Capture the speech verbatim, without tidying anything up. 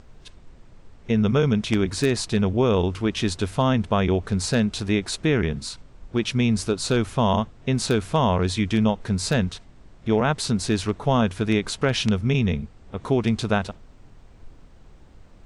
In the moment you exist in a world which is defined by your consent to the experience, which means that so far, insofar as you do not consent, your absence is required for the expression of meaning, according to that